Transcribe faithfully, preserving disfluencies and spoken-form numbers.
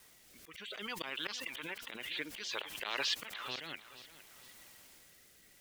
بہٕ چھُس اَمہِ وایرلیس انٹرنیٹ کنیکشن کِس رفتارس پٮ۪ٹھ حٲران